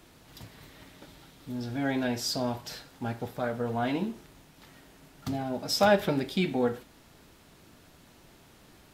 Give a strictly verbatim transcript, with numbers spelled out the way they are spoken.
There's a very nice soft microfiber lining. Now, aside from the keyboard,